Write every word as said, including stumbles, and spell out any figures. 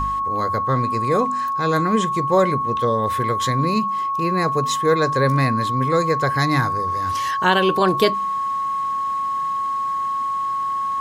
που αγαπάμε και δυο, αλλά νομίζω και η πόλη που το φιλοξενεί είναι από τις πιο λατρεμένες. Μιλώ για τα Χανιά βέβαια. Άρα λοιπόν και